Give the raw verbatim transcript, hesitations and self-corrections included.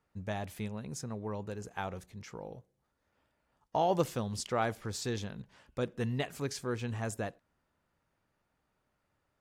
and bad feelings in a world that is out of control. All the films strive precision, but the Netflix version has that